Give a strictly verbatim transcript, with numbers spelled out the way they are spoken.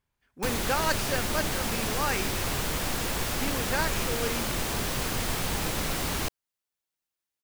When God said, let there be light, he was actually